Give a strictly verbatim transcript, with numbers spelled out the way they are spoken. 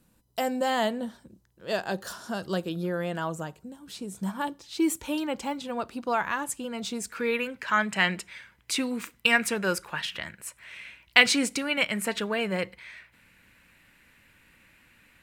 And then a, like a year in, I was like, no, she's not. She's paying attention to what people are asking, and she's creating content to answer those questions. And she's doing it in such a way that